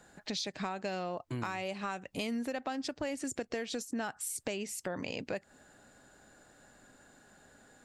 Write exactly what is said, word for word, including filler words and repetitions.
to Chicago, mm. I have ins at a bunch of places, but there's just not space for me. But